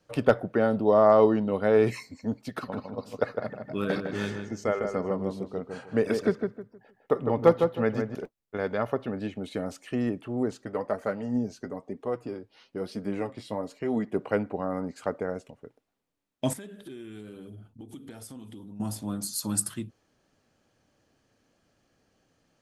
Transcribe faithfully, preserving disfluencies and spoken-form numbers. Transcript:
qui t'a coupé un doigt ou une oreille, tu commences. Ouais, ouais, ouais, c'est ça le syndrome de Stockholm. Mais est-ce que, donc toi, toi, tu m'as dit, la dernière fois, tu m'as dit, je me suis inscrit et tout. Est-ce que dans ta famille, est-ce que dans tes potes, il y, y a aussi des gens qui sont inscrits ou ils te prennent pour un extraterrestre, en fait? En fait, euh, beaucoup de personnes autour de moi sont, sont inscrites